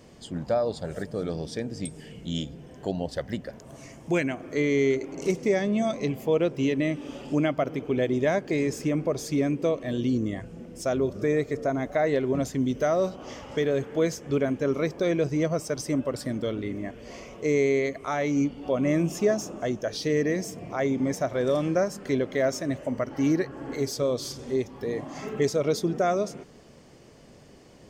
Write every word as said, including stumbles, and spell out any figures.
resultados al resto de los docentes y, y cómo se aplica? Bueno, eh, este año el foro tiene una particularidad que es cien por ciento en línea, salvo ustedes que están acá y algunos invitados, pero después durante el resto de los días va a ser cien por ciento en línea. Eh, hay ponencias, hay talleres, hay mesas redondas que lo que hacen es compartir esos, este, esos resultados.